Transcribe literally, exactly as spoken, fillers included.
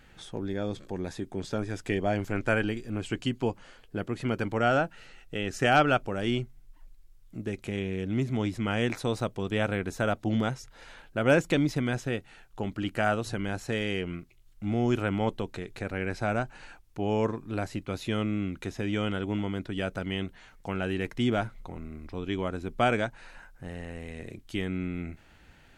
obligados por las circunstancias que va a enfrentar el, nuestro equipo la próxima temporada. Eh, se habla por ahí de que el mismo Ismael Sosa podría regresar a Pumas. La verdad es que a mí se me hace complicado, se me hace muy remoto que, que regresara por la situación que se dio en algún momento ya también con la directiva, con Rodrigo Ares de Parga, eh, quien